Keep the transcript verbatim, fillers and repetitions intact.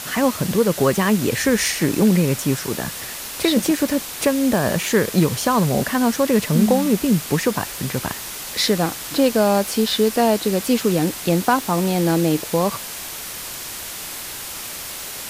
还有很多的国家也是使用这个技术的。这个技术它真的是有效的吗？我看到说这个成功率并不是百分之百。是的，这个其实在这个技术研研发方面呢，美国